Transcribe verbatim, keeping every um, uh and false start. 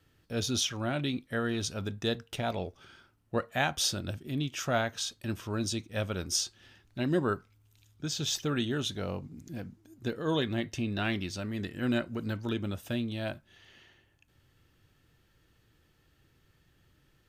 as the surrounding areas of the dead cattle were absent of any tracks and forensic evidence. Now remember, this is thirty years ago, the early nineteen nineties. I mean, the internet wouldn't have really been a thing yet.